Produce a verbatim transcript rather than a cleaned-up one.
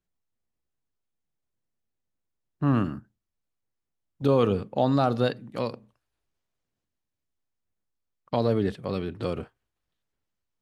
Hmm, doğru. Onlar da o- olabilir, olabilir. Doğru.